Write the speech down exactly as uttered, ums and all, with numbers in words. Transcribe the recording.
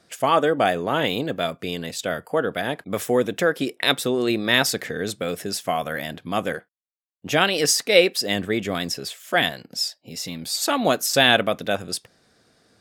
father by lying about being a star quarterback before the turkey absolutely massacres both his father and mother. Johnny escapes and rejoins his friends. He seems somewhat sad about the death of his